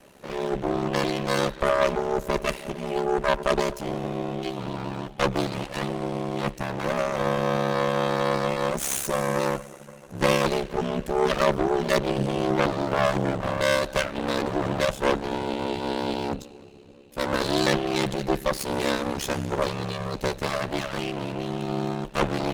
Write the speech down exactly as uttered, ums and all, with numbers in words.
يتوبون لما فعلوا فتحرير رقبة من قبل أن يتماسا ذلكم توعظون به والله بما تعملون خبير. فمن لم يجد فصيام شهرين متتابعين من قبل